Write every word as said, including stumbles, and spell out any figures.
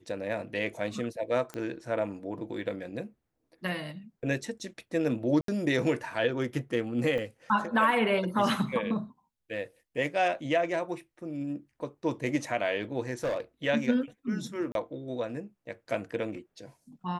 있잖아요. 내 관심사가 그 사람 모르고 이러면은. 네. 근데 챗지피티는 모든 내용을 다 알고 있기 때문에 아, 나에 대해서. 네, 내가 이야기하고 싶은 것도 되게 잘 알고 해서 이야기가 음. 술술 막 오고 가는 약간 그런 게 있죠. 아,